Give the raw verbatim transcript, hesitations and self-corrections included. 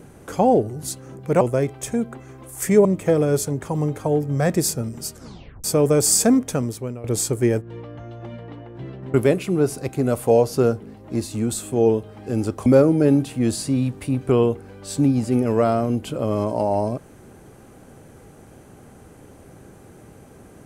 colds, but they took fewer killers and common cold medicines, so their symptoms were not as severe. Prevention with Echinophore's is useful in the moment you see people sneezing around uh, or